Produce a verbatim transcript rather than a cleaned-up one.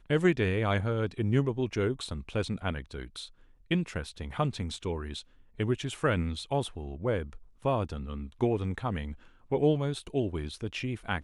Every day I heard innumerable jokes and pleasant anecdotes, interesting hunting stories in which his friends Oswald, Webb, Varden and Gordon Cumming were almost always the chief actors.